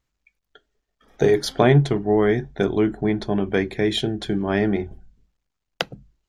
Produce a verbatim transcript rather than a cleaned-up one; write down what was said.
They explain to Roy that Luke went on a vacation to Miami.